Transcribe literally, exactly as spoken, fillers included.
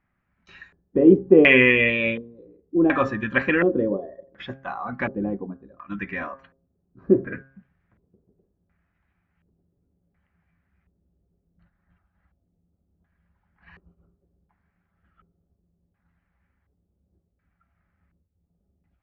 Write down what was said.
Pediste una cosa y te trajeron otra y bueno, ya está, bancátela y cómetelo, no te queda otra.